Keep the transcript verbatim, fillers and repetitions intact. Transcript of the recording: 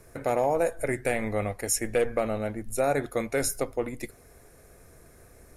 Le parole ritengono che si debbano analizzare il contesto politico